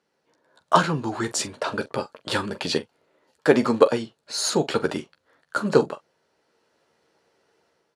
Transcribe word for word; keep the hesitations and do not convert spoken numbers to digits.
ꯑꯔꯨꯝꯕ ꯋꯦꯠꯁꯤꯡ ꯊꯥꯡꯒꯠꯄ ꯌꯥꯝꯅ ꯀꯤꯖꯩ꯫ ꯀꯔꯤꯒꯨꯝꯕ ꯑꯩ ꯁꯣꯛꯂꯕꯗꯤ ꯀꯝꯗꯧꯕ?